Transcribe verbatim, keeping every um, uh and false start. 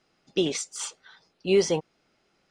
beasts using